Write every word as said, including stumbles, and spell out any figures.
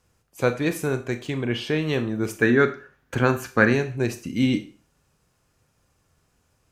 Соответственно, таким решениям недостает транспарентности и